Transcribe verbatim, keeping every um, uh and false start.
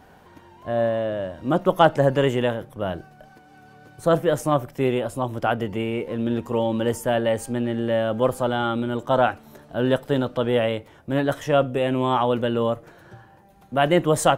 أه ما توقعت لهالدرجة لها إقبال. صار في أصناف كثيرة، أصناف متعددة، من الكروم، من الستانلس، من البورسلان، من القرع، اليقطين الطبيعي، من الأخشاب بأنواعه والبلور. بعدين توسعت